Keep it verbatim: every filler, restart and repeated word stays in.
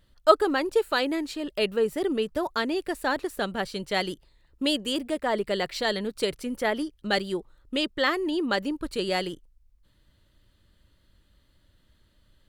ఒక మంచి financial advisor మీతో అనేకసార్లు సంభాషించాలి, మీ దీర్ఘకాలిక లక్ష్యాలను చర్చించాలి మరియు మీ ప్లాన్ని మదింపు చేయాలి.